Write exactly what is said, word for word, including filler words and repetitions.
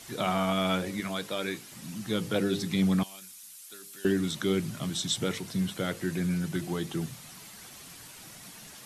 Uh, you know, I thought it got better as the game went on. Third period was good. Obviously, special teams factored in in a big way, too.